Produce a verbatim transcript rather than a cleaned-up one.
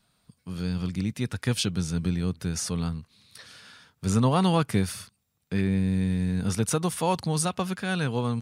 ו... אבל גיליתי את הכיף שבזה בלהיות uh, סולן. וזה נורא נורא כיף. Uh, אז לצד הופעות כמו זאפה וכאלה, רוב